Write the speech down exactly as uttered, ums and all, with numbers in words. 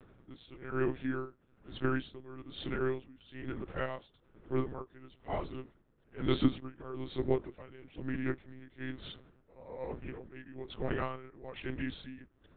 this scenario here is very similar to the scenarios we've seen in the past where the market is positive. And this is regardless of what the financial media communicates, uh, you know, maybe what's going on in Washington, D C